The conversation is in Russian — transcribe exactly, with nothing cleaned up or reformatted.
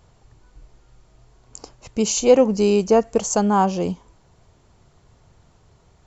в пещеру где едят персонажей